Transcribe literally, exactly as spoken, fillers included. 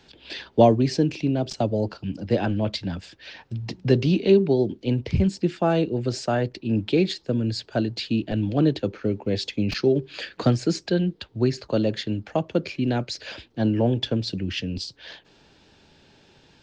While recent cleanups are welcome, they are not enough. The D A will intensify oversight, engage the municipality, and monitor progress to ensure consistent waste collection, proper cleanups, and long-term solutions.